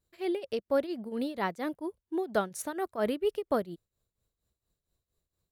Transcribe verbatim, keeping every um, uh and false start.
ହେଲେ ଏପରି ଗୁଣୀ ରାଜାଙ୍କୁ ମୁଁ ଦଂଶନ କରିବି କିପରି?